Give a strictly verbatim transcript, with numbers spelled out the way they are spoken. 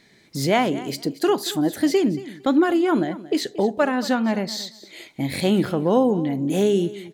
Zij is de trots van het gezin, want Marianne is operazangeres. En geen gewone, nee,